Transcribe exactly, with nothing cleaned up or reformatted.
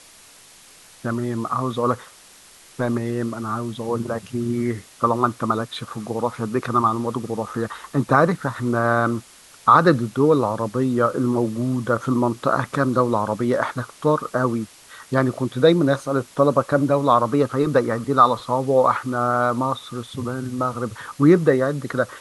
تمام، عاوز اقول لك. تمام، انا عاوز اقول لك ايه، طالما انت مالكش في الجغرافيا اديك انا معلومات جغرافيه. انت عارف احنا عدد الدول العربيه الموجوده في المنطقه كام دوله عربيه؟ احنا كتار قوي. يعني كنت دايما اسال الطلبه كام دوله عربيه، فيبدا يعد لي على صوابعه: احنا مصر، السودان، المغرب، ويبدا يعد كده.